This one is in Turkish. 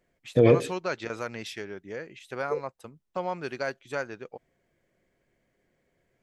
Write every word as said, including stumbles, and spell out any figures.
İşte bana Evet. sordular cihazlar ne işe yarıyor diye. İşte ben anlattım. Tamam dedi, gayet güzel dedi.